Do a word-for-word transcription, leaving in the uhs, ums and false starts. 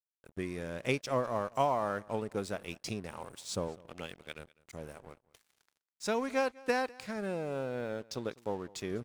the uh, H R R R only goes out eighteen hours, so I'm not even going to try that one. So we got that kind of to look forward to.